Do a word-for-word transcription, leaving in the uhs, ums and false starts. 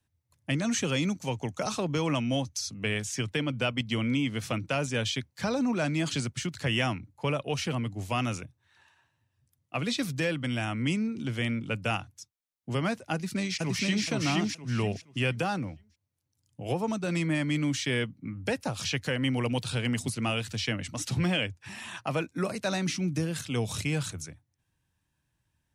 העניין הוא שראינו כבר כל כך הרבה עולמות בסרטי מדע בדיוני ופנטזיה, שקל לנו להניח שזה פשוט קיים, כל העושר המגוון הזה. אבל יש הבדל בין להאמין לבין לדעת. ובאמת, עד לפני שלושים שנה לא ידענו. רוב המדענים האמינו שבטח שקיימים עולמות אחרים מחוץ למערכת השמש, מה זאת אומרת? אבל לא הייתה להם שום דרך להוכיח את זה.